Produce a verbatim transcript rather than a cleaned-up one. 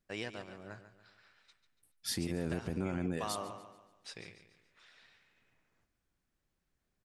ella también, ¿verdad? Sí, Si de- estás depende bien también de eso. ocupado, sí.